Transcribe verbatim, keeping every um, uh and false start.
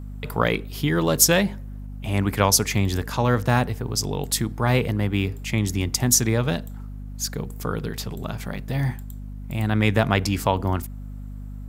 like right here, let's say. And we could also change the color of that if it was a little too bright, and maybe change the intensity of it. Let's go further to the left right there. And I made that my default going.